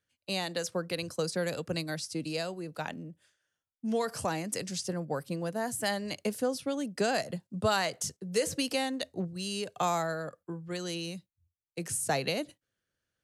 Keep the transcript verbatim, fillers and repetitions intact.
And as we're getting closer to opening our studio, we've gotten more clients interested in working with us, and it feels really good. But this weekend, we are really excited